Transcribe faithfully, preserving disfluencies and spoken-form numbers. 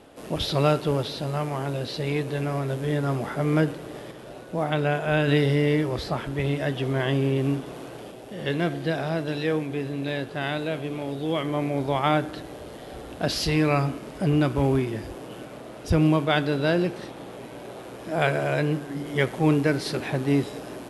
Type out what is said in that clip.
والصلاة والسلام على سيدنا ونبينا محمد وعلى آله وصحبه أجمعين. نبدأ هذا اليوم بإذن الله تعالى بموضوع من موضوعات السيرة النبوية، ثم بعد ذلك يكون درس الحديث